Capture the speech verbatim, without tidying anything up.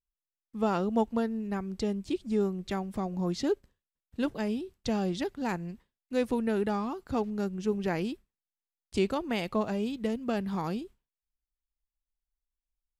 Vợ một mình nằm trên chiếc giường trong phòng hồi sức. Lúc ấy trời rất lạnh, người phụ nữ đó không ngừng run rẩy. Chỉ có mẹ cô ấy đến bên hỏi: